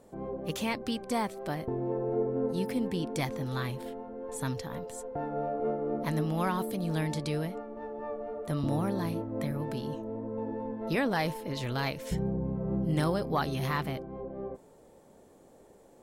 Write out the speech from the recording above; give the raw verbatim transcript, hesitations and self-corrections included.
It can't beat death, but you can beat death in life sometimes. And the more often you learn to do it, the more light there will be. Your life is your life. Know it while you have it.